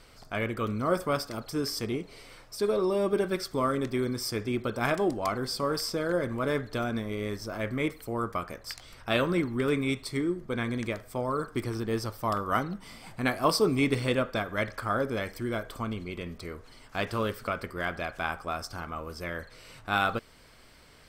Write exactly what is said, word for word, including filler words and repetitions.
I gotta go northwest up to the city. Still got a little bit of exploring to do in the city, but I have a water source there, and what I've done is I've made four buckets. I only really need two, but I'm going to get four because it is a far run, and I also need to hit up that red car that I threw that twenty meat into. I totally forgot to grab that back last time I was there. Uh, but